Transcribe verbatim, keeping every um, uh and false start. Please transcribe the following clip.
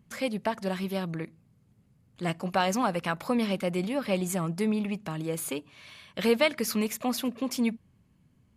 près du parc de la Rivière Bleue. La comparaison avec un premier état des lieux réalisé en deux mille huit par l'I A C révèle que son expansion continue.